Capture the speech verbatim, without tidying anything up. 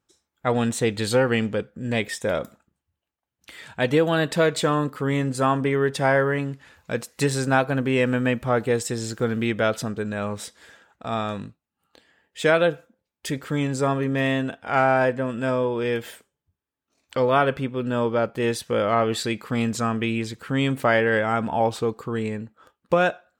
I wouldn't say deserving, but next up. I did want to touch on Korean Zombie retiring. Uh, this is not going to be an M M A podcast. This is going to be about something else. Um, shout out to Korean Zombie, man. I don't know if a lot of people know about this, but obviously Korean Zombie is a Korean fighter. I'm also Korean. But